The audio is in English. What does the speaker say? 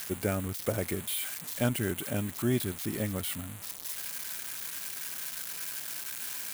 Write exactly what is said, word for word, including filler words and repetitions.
down with baggage, entered and greeted the Englishman.